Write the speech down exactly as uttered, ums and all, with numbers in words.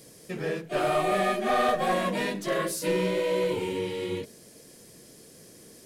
But thou in heaven intercede.